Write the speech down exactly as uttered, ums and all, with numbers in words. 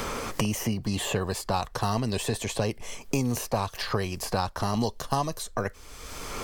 D C B service dot com and their sister site in stock trades dot com. Look, comics are